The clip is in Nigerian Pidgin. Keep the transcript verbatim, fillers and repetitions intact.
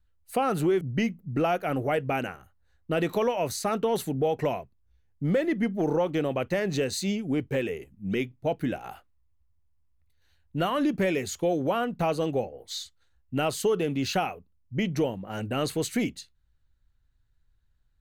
Fans wave big black and white banner. Now the color of Santos Football Club. Many people rock the number ten jersey wey Pele make popular. Now only Pele score one thousand goals. Now so them they shout, beat drum and dance for street.